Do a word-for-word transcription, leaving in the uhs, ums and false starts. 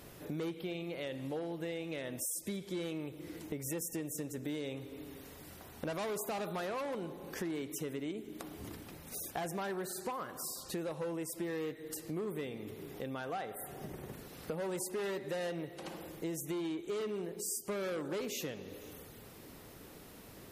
making and molding and speaking existence into being. And I've always thought of my own creativity as my response to the Holy Spirit moving in my life. The Holy Spirit then is the inspiration